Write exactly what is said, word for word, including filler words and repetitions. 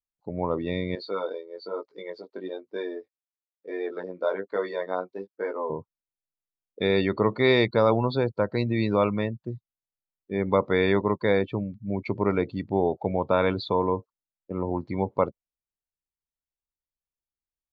como la vi en esa, en esa, en esos tridentes eh, legendarios que habían antes, pero eh, yo creo que cada uno se destaca individualmente. Mbappé yo creo que ha hecho mucho por el equipo como tal, él solo, en los últimos partidos.